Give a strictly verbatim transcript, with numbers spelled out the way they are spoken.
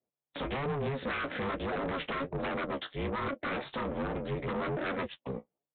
Zudem ließ er für die Angestellten seiner Betriebe Geisterwohnsiedlungen errichten.